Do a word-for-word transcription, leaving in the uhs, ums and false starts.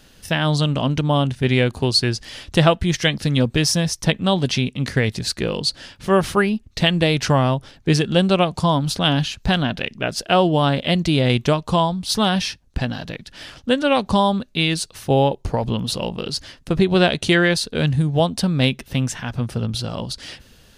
thousand on-demand video courses to help you strengthen your business, technology, and creative skills. For a free ten-day trial, visit lynda.com slash penaddict. That's L-Y-N-D-A dot com slash penaddict. lynda dot com is for problem solvers, for people that are curious and who want to make things happen for themselves.